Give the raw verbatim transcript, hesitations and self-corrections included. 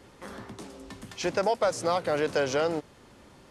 J'étais bon patineur quand j'étais jeune.